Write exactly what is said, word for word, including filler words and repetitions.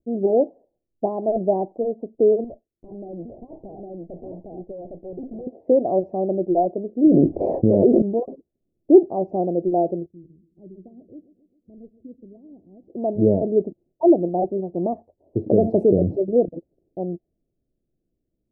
dieses Wärme-Werte-System an meinem Körper, an meinem Verbund. Ich muss schön ausschauen, damit Leute mich lieben. Ja. Und ich muss dünn ausschauen, damit Leute mich lieben. Also die Sache ist, man ist vierzehn Jahre alt und man ja. verliert die Kontrolle, man weiß nicht, was man macht. Bestimmt, und das passiert in jedem Leben. Und